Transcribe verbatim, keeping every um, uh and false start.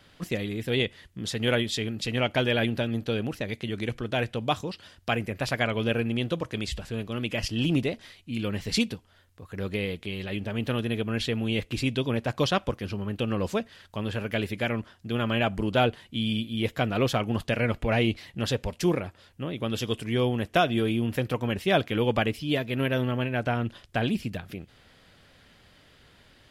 Murcia y le dice, oye, señor, señor alcalde del Ayuntamiento de Murcia, que es que yo quiero explotar estos bajos para intentar sacar algo de rendimiento porque mi situación económica es límite y lo necesito. Pues creo que, que el ayuntamiento no tiene que ponerse muy exquisito con estas cosas porque en su momento no lo fue. Cuando se recalificaron de una manera brutal y, y escandalosa algunos terrenos por ahí, no sé, por churra, ¿no? Y cuando se construyó un estadio y un centro comercial que luego parecía que no era de una manera tan, tan lícita, en fin.